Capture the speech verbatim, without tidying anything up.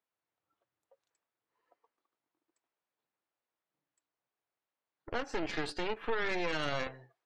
That's interesting for a uh,